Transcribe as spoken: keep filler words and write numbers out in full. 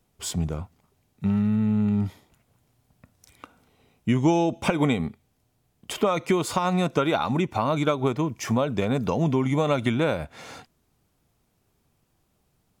없습니다. 음, 육오팔구 님, 초등학교 사 학년 딸이 아무리 방학이라고 해도 주말 내내 너무 놀기만 하길래